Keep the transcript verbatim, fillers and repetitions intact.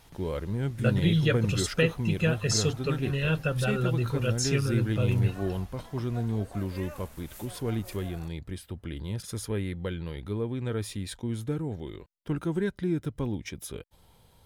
La griglia prospettica è sottolineata dalla decorazione del pavimento. ООН похоже на неуклюжую попытку свалить военные преступления со своей больной головы на российскую здоровую. Только вряд ли это получится.